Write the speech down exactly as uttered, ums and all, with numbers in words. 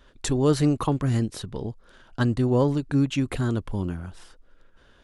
to us incomprehensible, and do all the good you can upon earth.